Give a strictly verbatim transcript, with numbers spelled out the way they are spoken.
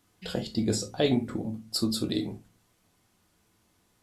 trächtiges Eigentum zuzulegen.